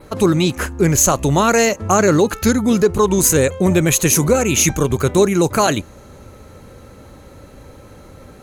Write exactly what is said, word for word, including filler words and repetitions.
satul mic, în satul mare, are loc târgul de produse, unde meșteșugarii și producătorii locali